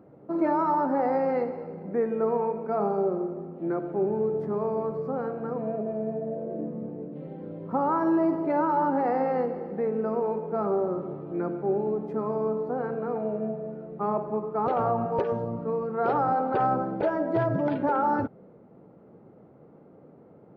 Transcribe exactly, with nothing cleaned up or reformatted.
क्या है दिलों का न पूछो सनम, हाल क्या है दिलों का न पूछो सनम। आपका मुस्कुराना गजब था।